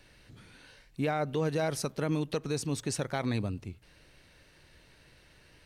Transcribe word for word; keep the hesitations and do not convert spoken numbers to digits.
या दो हज़ार सत्रह में उत्तर प्रदेश में उसकी सरकार नहीं बनती।